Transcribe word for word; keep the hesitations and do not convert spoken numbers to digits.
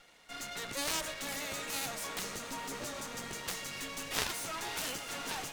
and everything else. There's some things in life